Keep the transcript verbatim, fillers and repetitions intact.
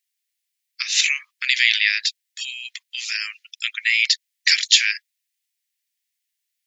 Athro anifeiliaid, pob o fewn yn gwneud cartref.